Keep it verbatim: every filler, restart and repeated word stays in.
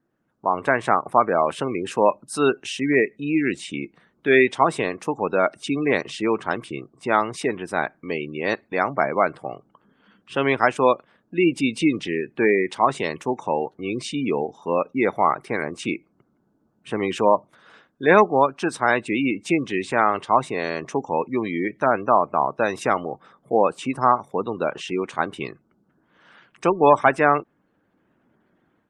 网站上发表声明说，自十月一日起，对朝鲜出口的精炼石油产品将限制在每年两百万桶。声明还说，立即禁止对朝鲜出口凝稀油和液化天然气。声明说，联合国制裁决议禁止向朝鲜出口用于弹道导弹项目或其他活动的石油产品。中国还将